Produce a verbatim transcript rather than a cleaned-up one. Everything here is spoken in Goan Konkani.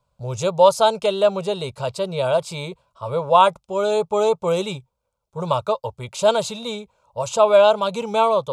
म्हज्या बॉसान केल्ल्या म्हज्या लेखाच्या नियाळाची हांवें वाट पळय पळय पळयली, पूण म्हाका अपेक्षा नाशिल्ली अशा वेळार मागीर मेळ्ळो तो.